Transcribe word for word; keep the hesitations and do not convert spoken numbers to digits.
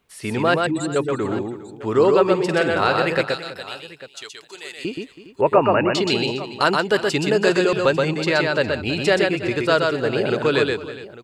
Cinema చూసినప్పుడు పురోగమించిన నాగరికత చెప్పుకునేది ఒక మనిషిని అంత చిన్న గదిలో బంధించే అంత నీచానికి దిగజారుతుందని అనుకోలేదు.